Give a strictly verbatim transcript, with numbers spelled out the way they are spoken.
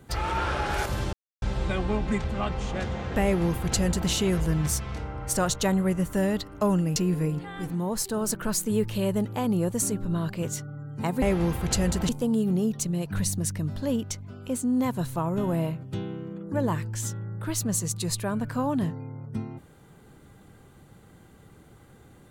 There will be bloodshed. Beowulf: Return to the Shieldlands starts January the third, only T V. With more stores across the U K than any other supermarket, every Beowulf: Return to the Everything you need to make Christmas complete is never far away. Relax, Christmas is just round the corner.